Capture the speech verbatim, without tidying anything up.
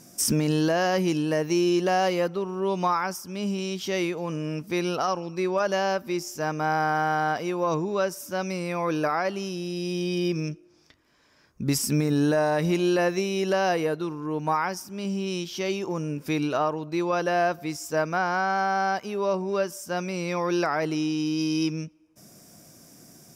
बिस्मिल्लाहिल्लज़ी ला यदुर्रु मअ इस्मिही शैउन फिल अर्दि वला फिस समाइ व हुवस समीउल अलीम। बिस्मिल्लाहिल्लज़ी ला यदुर्रु मअ इस्मिही शैउन फिल अर्दि वला फिस समाइ व हुवस समीउल अलीम।